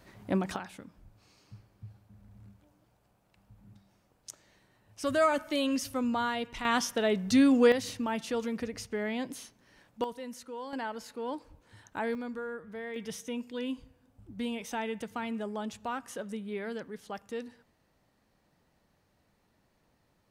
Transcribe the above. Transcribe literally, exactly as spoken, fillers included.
in my classroom. So there are things from my past that I do wish my children could experience, both in school and out of school. I remember very distinctly being excited to find the lunchbox of the year that reflected